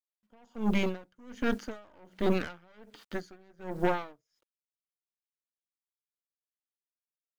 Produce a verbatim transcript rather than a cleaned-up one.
pochen die Naturschützer auf den Erhalt des Reservoirs.